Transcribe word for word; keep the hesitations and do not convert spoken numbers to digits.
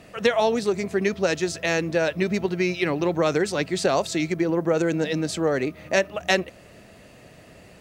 They're always looking for new pledges and uh, new people to be, you know, little brothers like yourself. So you could be a little brother in the in the sorority. And and